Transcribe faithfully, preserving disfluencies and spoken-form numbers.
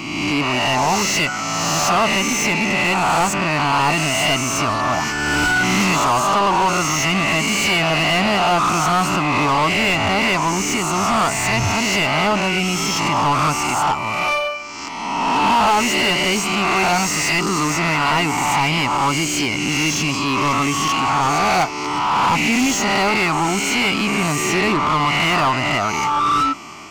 Volte ciò che ti si ripete a spremere di spedizione. Piuttosto lavoro gente diceva bene a cruzanstvo biologije te revolucije zauzela sve tvrđe neodarvinističke dogmatske stavove. Ali što je ateisti koji danas u svetu zauzimaju najuticajnije pozicije izličnih i globalističkih razloga, afirmišu teorije evolucije i finansiraju promotera ove teorije.